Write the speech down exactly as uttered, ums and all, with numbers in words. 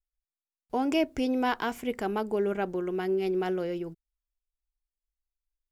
Onge piny ma Afrika ma golo rabolo mang'eny maloyo Uganda.